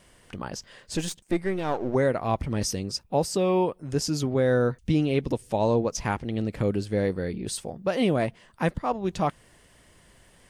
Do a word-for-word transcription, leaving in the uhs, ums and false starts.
optimize. So just figuring out where to optimize things. Also, this is where being able to follow what's happening in the code is very, very useful. But anyway, I've probably talked